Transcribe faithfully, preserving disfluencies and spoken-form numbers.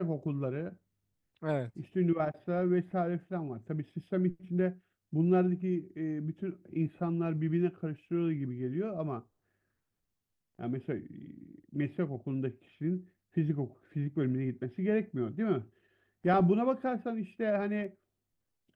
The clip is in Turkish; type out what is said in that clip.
okulları, Evet. işte üniversiteler vesaire falan var. Tabii sistem içinde bunlardaki e, bütün insanlar birbirine karıştırıyor gibi geliyor ama yani mesela e, meslek okulundaki kişinin fizik oku- fizik bölümüne gitmesi gerekmiyor, değil mi? Ya buna bakarsan işte hani